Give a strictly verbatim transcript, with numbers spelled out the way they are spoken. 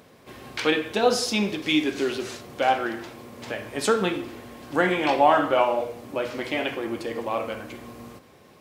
But it does seem to be that there's a battery thing. And certainly ringing an alarm bell, like mechanically, would take a lot of energy.